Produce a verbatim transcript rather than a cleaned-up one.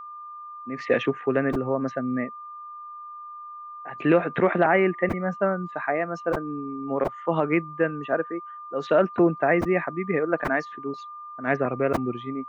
نفسي اشوف فلان اللي هو مثلا مات. هتروح تروح لعيل تاني مثلا في حياة مثلا مرفهة جدا مش عارف ايه، لو سألته انت عايز ايه يا حبيبي هيقول لك انا عايز فلوس، انا عايز عربية لامبورجيني،